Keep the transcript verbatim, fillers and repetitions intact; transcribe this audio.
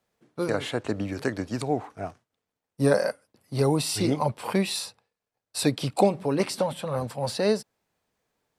qui euh, achètent les bibliothèques de Diderot. Voilà. Il, y a, il y a aussi oui. en Prusse ce qui compte pour l'extension de la langue française,